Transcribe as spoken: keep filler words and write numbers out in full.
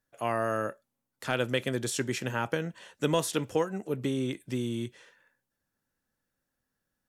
are kind of making the distribution happen. The most important would be the